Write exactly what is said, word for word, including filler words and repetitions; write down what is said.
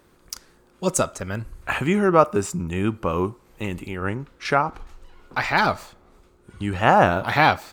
What's up, Timon? Have you heard about this new bow and earring shop? I have. You have? I have.